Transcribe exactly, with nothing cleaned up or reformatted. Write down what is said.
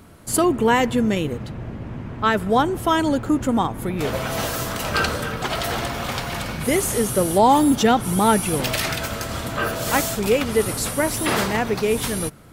So glad you made it. I've one final accoutrement for you. This is the long jump module. I created it expressly for navigation in the